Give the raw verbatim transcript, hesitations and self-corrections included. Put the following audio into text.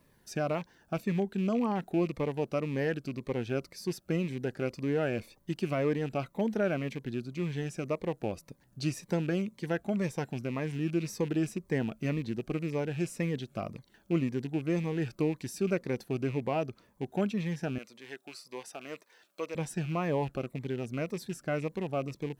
Ceará afirmou que não há acordo para votar o mérito do projeto que suspende o decreto do I O F e que vai orientar contrariamente ao pedido de urgência da proposta. Disse também que vai conversar com os demais líderes sobre esse tema e a medida provisória recém-editada. O líder do governo alertou que, se o decreto for derrubado, o contingenciamento de recursos do orçamento poderá ser maior para cumprir as metas fiscais aprovadas pelo